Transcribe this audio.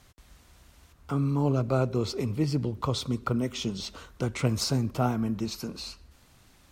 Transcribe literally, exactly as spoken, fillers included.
Amol about those invisible cosmic connections that transcend time and distance.